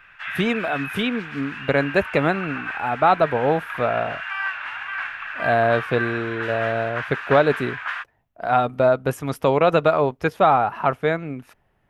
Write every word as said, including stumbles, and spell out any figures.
في م- في براندات كمان بعد ابو عوف، آه، آه، في ال آه، في الكواليتي، آه، ب- بس مستوردة بقى، وبتدفع حرفيا